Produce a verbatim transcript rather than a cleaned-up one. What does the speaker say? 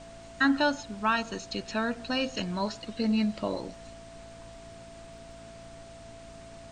Santos rises to third place in most opinion polls.